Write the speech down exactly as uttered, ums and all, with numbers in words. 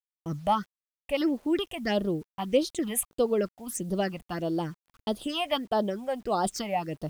ಅಬ್ಬಾ! ಕೆಲವು ಹೂಡಿಕೆದಾರ್ರು ಅದೆಷ್ಟ್ ರಿಸ್ಕ್ ತಗೊಳಕ್ಕೂ ಸಿದ್ಧವಾಗಿರ್ತಾರಲ, ಅದ್ ಹೇಗಂತ ನಂಗಂತೂ ಆಶ್ಚರ್ಯ ಆಗತ್ತೆ.